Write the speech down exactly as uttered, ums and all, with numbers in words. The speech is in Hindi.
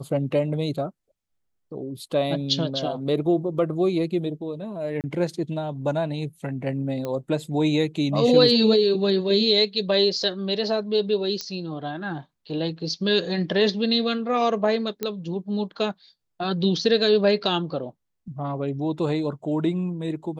फ्रंट एंड में ही था। तो उस अच्छा टाइम अच्छा। मेरे को, बट वही है कि मेरे को ना इंटरेस्ट इतना बना नहीं फ्रंट एंड में, और प्लस वही है कि और इनिशियल उस। वही वही वही वही है कि भाई सर, मेरे साथ भी अभी वही सीन हो रहा है ना कि लाइक इसमें इंटरेस्ट भी नहीं बन रहा, और भाई मतलब झूठ मूठ का अ, दूसरे का भी भाई काम करो। हाँ भाई वो तो है ही, और कोडिंग मेरे को